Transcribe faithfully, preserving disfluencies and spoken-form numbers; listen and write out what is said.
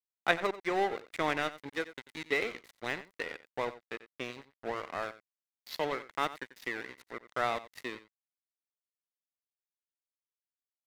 I hope you'll join us in just a few days, Wednesday at twelve fifteen, for our solar concert series. We're proud to